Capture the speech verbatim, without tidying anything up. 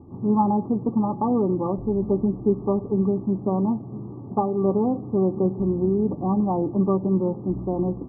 We want our kids to come out bilingual so that they can speak both English and Spanish, biliterate so that they can read and write in both English and Spanish.